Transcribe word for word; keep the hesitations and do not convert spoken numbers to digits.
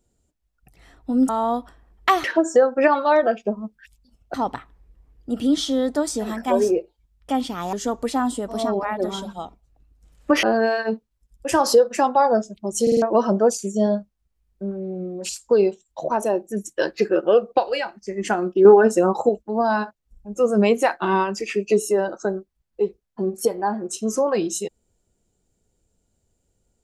我们聊爱上学不上班的时候，好吧？你平时都喜欢干可以。干啥呀？比如说不上学不哦，上班我喜欢的时候。不是呃不上学不上班的时候，其实我很多时间嗯是会花在自己的这个保养身上，比如我喜欢护肤啊，做做美甲啊，就是这些很诶很简单很轻松的一些。